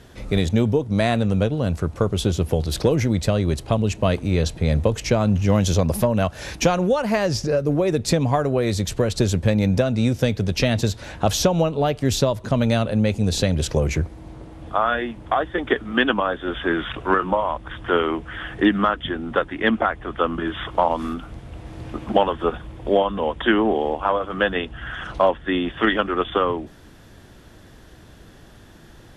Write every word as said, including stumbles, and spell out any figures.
In his new book, Man in the Middle, and for purposes of full disclosure, we tell you it's published by E S P N Books. John joins us on the phone now. John, what has uh, the way that Tim Hardaway has expressed his opinion done, do you think, to the chances of someone like yourself coming out and making the same disclosure? I, I think it minimizes his remarks to imagine that the impact of them is on one of the one or two or however many of the three hundred or so